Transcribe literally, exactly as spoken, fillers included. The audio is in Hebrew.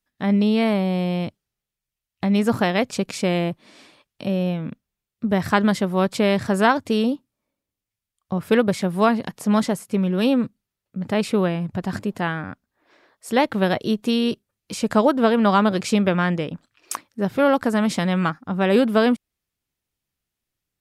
אני, אני זוכרת שכש, באחד מהשבועות שחזרתי, או אפילו בשבוע עצמו שעשיתי מילואים, מתישהו פתחתי את הסלק וראיתי שקרו דברים נורא מרגשים במאנדיי. זה אפילו לא כזה משנה מה, אבל היו דברים